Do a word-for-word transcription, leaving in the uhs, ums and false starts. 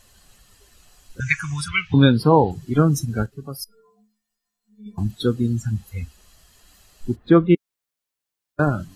근데 그 모습을 보면서 이런 생각 해봤어요. 영적인 상태, 육적인